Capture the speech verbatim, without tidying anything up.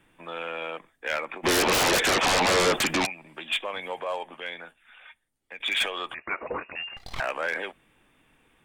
Uh, ja, dan probeer je wel lekker gewoon te doen. Een beetje spanning opbouwen op de benen. En het is zo dat die ja, wij heel